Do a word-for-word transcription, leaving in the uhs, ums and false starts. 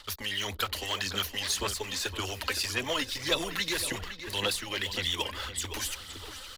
millions quatre-vingt-dix-neuf mille soixante-dix-sept euros précisément et qu'il y a obligation d'en assurer l'équilibre. Ce postulat